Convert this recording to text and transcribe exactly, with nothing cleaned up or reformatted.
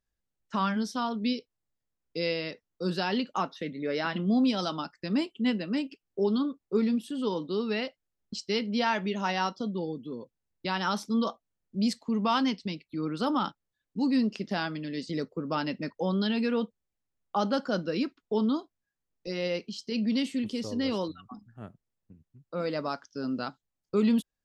tanrısal bir e, özellik atfediliyor. Yani mumyalamak demek ne demek? Onun ölümsüz olduğu ve işte diğer bir hayata doğduğu. Yani aslında biz kurban etmek diyoruz ama bugünkü terminolojiyle kurban etmek. Onlara göre o adak adayıp onu e, işte güneş ülkesine yollamak. Ha. Öyle baktığında. Ölümsüz